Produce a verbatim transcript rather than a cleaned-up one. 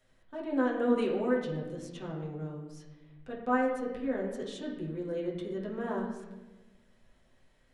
I do not know the origin of this charming rose, but by its appearance it should be related to the damask.